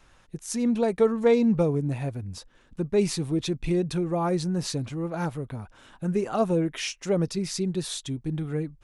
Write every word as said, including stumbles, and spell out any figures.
It seemed like a rainbow in the heavens, the base of which appeared to rise in the centre of Africa, and the other extremity seemed to stoop into Great